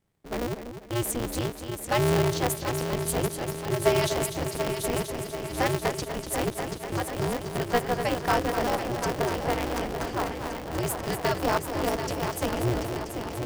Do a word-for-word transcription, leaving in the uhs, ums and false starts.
E C G, ಕಣ್ಣಿನ ಶಸ್ತ್ರಚಿಕಿತ್ಸೆ, ಹೃದಯ ಶಸ್ತ್ರಚಿಕಿತ್ಸೆ, ದಂತ ಚಿಕಿತ್ಸೆ ಮತ್ತು ಕೃತಕ ಕೈಕಾಲುಗಳ ಚಿತ್ರೀಕರಣದಂತಹ ವಿಸ್ತೃತ ವ್ಯಾಪ್ತಿಯ ಚಿಕಿತ್ಸೆಯನ್ನು